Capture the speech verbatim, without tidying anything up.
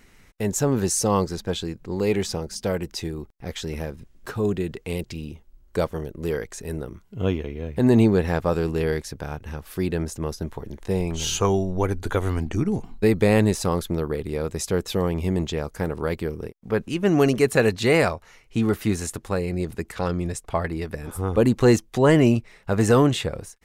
And some of his songs, especially the later songs, started to actually have coded anti-government lyrics in them. Oh, yeah, yeah. And then he would have other lyrics about how freedom is the most important thing. So what did the government do to him? They banned his songs from the radio. They start throwing him in jail kind of regularly. But even when he gets out of jail, he refuses to play any of the Communist Party events. Uh-huh. But he plays plenty of his own shows.